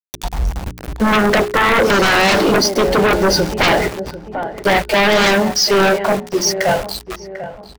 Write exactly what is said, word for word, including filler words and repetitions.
Nunca pudo heredar los títulos de su padre, ya que habían sido confiscados.